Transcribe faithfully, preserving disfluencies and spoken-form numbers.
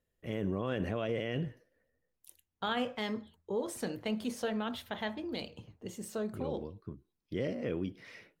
Anne Ryan. How are you, Anne? I am awesome. Thank you so much for having me. This is so cool. You're welcome. Yeah, we